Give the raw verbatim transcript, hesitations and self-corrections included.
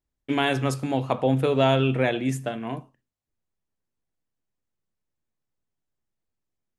Más, es más como Japón feudal realista, ¿no?